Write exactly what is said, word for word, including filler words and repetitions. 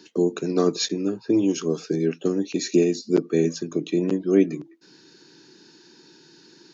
He spoke, and noticing nothing unusual, he returned his gaze to the page and continued reading.